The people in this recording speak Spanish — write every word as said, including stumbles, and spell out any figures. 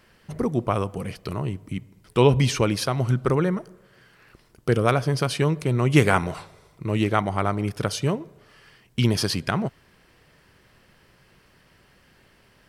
preocupado por esto, ¿no? Y, y todos visualizamos el problema, pero da la sensación que no llegamos, no llegamos a la administración y necesitamos